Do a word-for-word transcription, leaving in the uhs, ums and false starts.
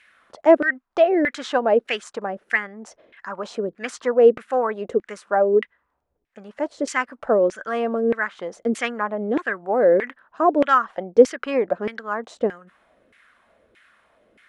ever dare to show my face to my friends. I wish you had missed your way before you took this road." And he fetched a sack of pearls that lay among the rushes, and saying not another word, hobbled off and disappeared behind a large stone.